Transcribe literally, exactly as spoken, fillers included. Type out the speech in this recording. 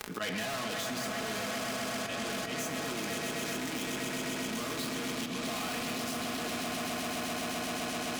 Right now, exclusively, and basically most deep dives